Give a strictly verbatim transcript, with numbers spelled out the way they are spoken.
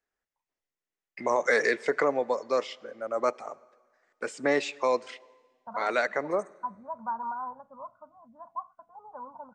ما هو الفكرة ما بقدرش لأن أنا بتعب، بس ماشي حاضر. معلقة كاملة؟ هديلك بعد ما أقول لك الوصفة دي هديلك وصفة تاني لو أنت